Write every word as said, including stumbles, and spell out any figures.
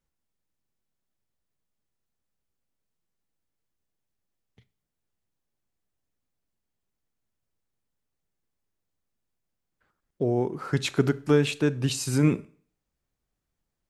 O hıçkıdıklı işte dişsizin